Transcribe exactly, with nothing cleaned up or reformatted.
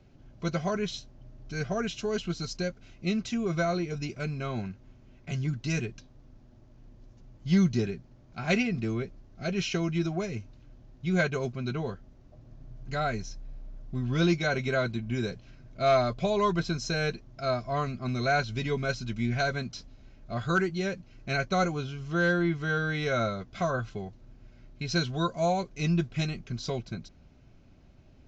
But the hardest, the hardest choice was to step into a valley of the unknown. And you did it. You did it. I didn't do it. I just showed you the way. You had to open the door. Guys, we really got to get out to do that. Uh, Paul Orbison said uh, on, on the last video message, if you haven't uh, heard it yet, and I thought it was very, very uh, powerful. He says, we're all independent consultants.